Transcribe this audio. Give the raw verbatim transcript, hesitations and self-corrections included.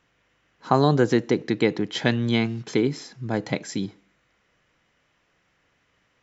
how long does it take to get to Cheng Yan Place by taxi